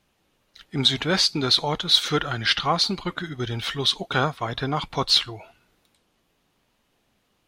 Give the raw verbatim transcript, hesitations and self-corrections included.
Im Südwesten des Ortes führt eine Straßenbrücke über den Fluss Ucker weiter nach Potzlow.